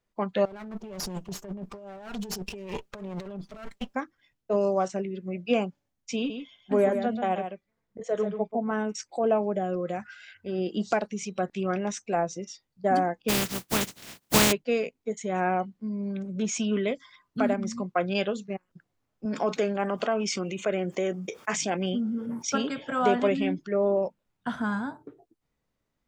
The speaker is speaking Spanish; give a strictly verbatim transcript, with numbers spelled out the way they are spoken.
con toda la motivación que usted me pueda dar. Yo sé que poniéndolo en práctica todo va a salir muy bien, ¿sí? Voy a tratar de ser un poco más colaboradora eh, y participativa en las clases, ya que eso pues puede que, que sea mm, visible para mis compañeros, vean, mm, o tengan otra visión diferente de- hacia mí, Ujú, ¿sí? Porque De, por probablemente, ejemplo, ajá,